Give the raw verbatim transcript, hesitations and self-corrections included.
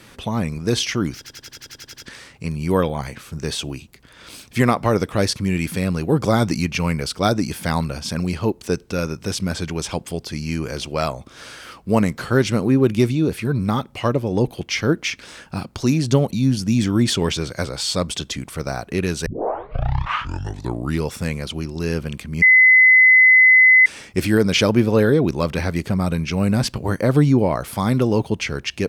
applying this truth in your life this week. If you're not part of the Christ Community family, we're glad that you joined us, glad that you found us, and we hope that uh, that this message was helpful to you as well. One encouragement we would give you, if you're not part of a local church, uh, please don't use these resources as a substitute for that. It is a of the real thing as we live in community. If you're in the Shelbyville area, we'd love to have you come out and join us, but wherever you are, find a local church, get